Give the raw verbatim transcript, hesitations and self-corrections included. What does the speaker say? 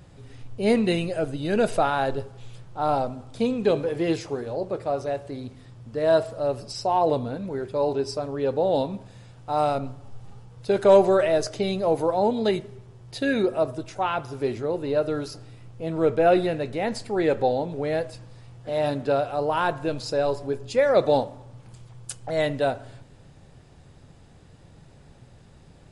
ending of the unified um, kingdom of Israel, because at the death of Solomon, we are told his son Rehoboam um, took over as king over only two of the tribes of Israel. The others, in rebellion against Rehoboam, went and uh, allied themselves with Jeroboam. And uh,